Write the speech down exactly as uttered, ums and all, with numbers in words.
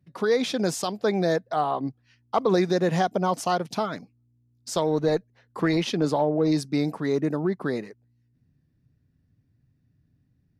creation is something that um, I believe that it happened outside of time. So that creation is always being created and recreated.